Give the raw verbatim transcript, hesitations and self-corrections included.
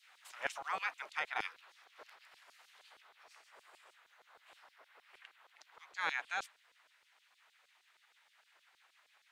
So just roll it and take it out. Okay, at this